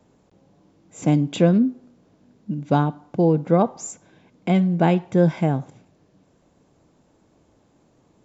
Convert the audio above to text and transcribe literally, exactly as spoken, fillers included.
Centrum Vapodrops and Vitahealth